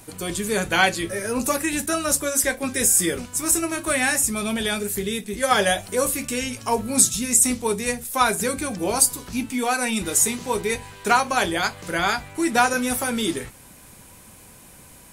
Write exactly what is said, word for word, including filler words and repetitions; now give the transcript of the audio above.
Eu tô de verdade, eu não tô acreditando nas coisas que aconteceram. Se você não me conhece, meu nome é Leandro Felipe. E olha, eu fiquei alguns dias sem poder fazer o que eu gosto. E pior ainda, sem poder trabalhar pra cuidar da minha família.